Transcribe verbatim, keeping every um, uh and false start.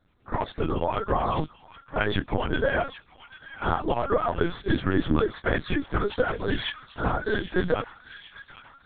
cost of the light rail, as you pointed out. Uh, light rail is, is reasonably expensive to establish. Uh,